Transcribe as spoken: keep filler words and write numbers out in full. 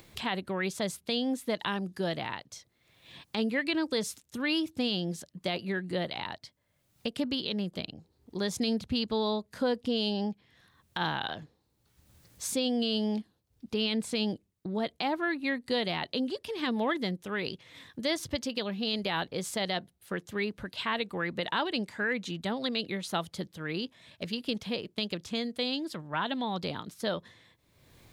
category says things that I'm good at. And you're going to list three things that you're good at. It could be anything. Listening to people, cooking, uh, singing, dancing, whatever you're good at. And you can have more than three. This particular handout is set up for three per category, but I would encourage you, don't limit yourself to three. If you can take, think of ten things, write them all down. So